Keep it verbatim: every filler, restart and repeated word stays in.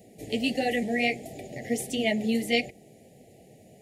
If you go to Maria Christina Music,